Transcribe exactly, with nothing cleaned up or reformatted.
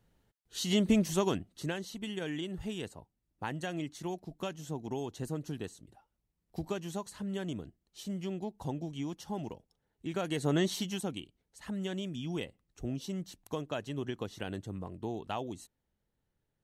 시진핑 주석은 지난 십 일 열린 회의에서 만장일치로 국가주석으로 재선출됐습니다. 국가주석 삼 년임은 신중국 건국 이후 처음으로 일각에서는 시 주석이 삼 년임 이후에 종신 집권까지 노릴 것이라는 전망도 나오고 있습니다.